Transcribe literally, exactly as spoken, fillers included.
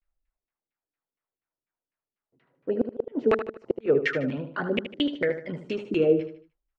We hope you enjoyed this video training on the new features in C C A